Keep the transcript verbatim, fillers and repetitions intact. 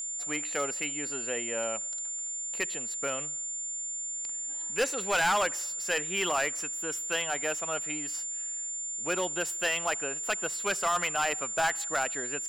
Last week showed us he uses a uh, kitchen spoon. This is what Alex said he likes. It's this thing, I guess, I don't know if he's whittled this thing, like the, it's like the Swiss Army knife of back scratchers. It's